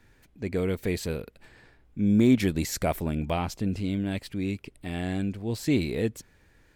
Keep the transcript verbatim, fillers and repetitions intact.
They go to face a majorly scuffling Boston team next week, and we'll see. It's